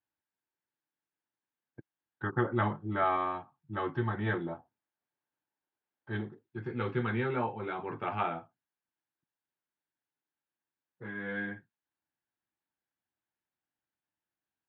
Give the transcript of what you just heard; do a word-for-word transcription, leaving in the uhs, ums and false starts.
Creo que la, la, la última niebla. El- este, la última niebla o, o la amortajada. Eh,